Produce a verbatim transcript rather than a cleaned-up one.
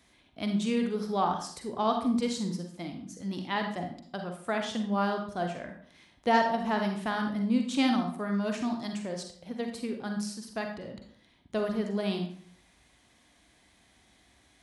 and Jude was lost to all conditions of things in the advent of a fresh and wild pleasure, that of having found a new channel for emotional interest hitherto unsuspected, though it had lain